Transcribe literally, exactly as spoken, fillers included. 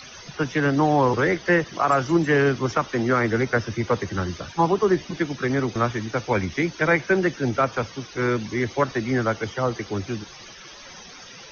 Cele nouă proiecte ar ajunge vreo șapte milioane de lei ca să fie toate finalizate. Am avut o discuție cu premierul la ședința coaliției, era extrem de cântat și a spus că e foarte bine dacă și alte consiliuri